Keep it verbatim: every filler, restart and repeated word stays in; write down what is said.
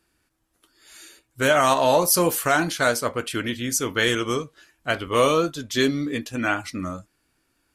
There are also franchise opportunities available at World Gym International.